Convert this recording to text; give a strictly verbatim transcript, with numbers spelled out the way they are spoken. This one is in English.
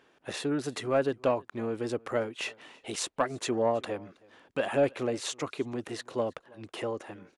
As soon as the two-headed dog knew of his approach, he sprang toward him, but Hercules struck him with his club and killed him.